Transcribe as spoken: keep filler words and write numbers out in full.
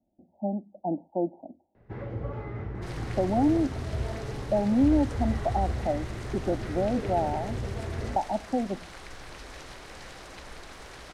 intense and frequent. So when El Nino comes to our coast, it gets very dry, but actually the